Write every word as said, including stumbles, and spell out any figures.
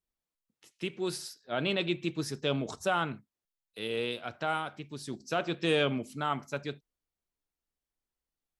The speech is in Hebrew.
טיפוס, אני נגיד טיפוס יותר מוחצן, אתה טיפוס שהוא קצת יותר מופנם, קצת יותר